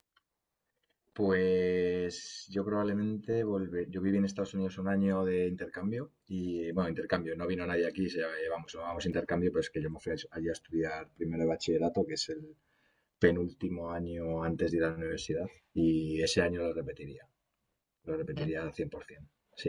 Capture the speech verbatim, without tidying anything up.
Pues yo probablemente volver. Yo viví en Estados Unidos un año de intercambio y, bueno, intercambio, no vino nadie aquí, se, vamos, vamos intercambio, pero es que yo me fui allí a estudiar primero de bachillerato, que es el penúltimo año antes de ir a la universidad, y ese año lo repetiría, lo repetiría al cien por ciento. Sí,